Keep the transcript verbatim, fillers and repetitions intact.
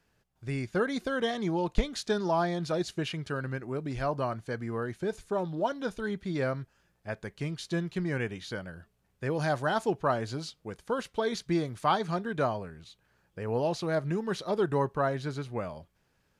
The thirty-third Annual Kingston Lions Ice Fishing Tournament will be held on February fifth from one to three p m at the Kingston Community Center. They will have raffle prizes, with first place being five hundred dollars. They will also have numerous other door prizes as well.